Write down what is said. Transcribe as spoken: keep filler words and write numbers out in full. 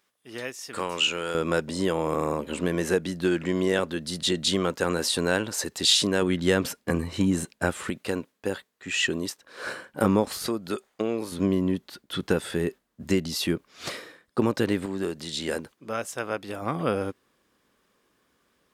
Yes, Quand effectivement. je m'habille en, quand je mets mes habits de lumière de D J Jim International, c'était Sheena Williams and His African Percussionist, un morceau de onze minutes tout à fait délicieux. Comment allez-vous, euh, D J Had? Bah ça va bien. euh,